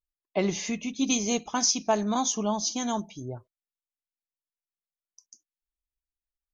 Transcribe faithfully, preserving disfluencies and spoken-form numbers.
Elle fut utilisée principalement sous l'Ancien Empire.